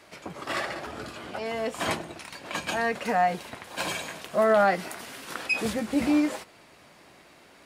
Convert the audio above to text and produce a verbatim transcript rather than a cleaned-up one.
Yes. Okay. All right. You good piggies?